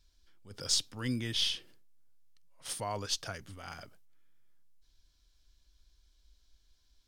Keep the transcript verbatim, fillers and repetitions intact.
with a springish, fallish type vibe.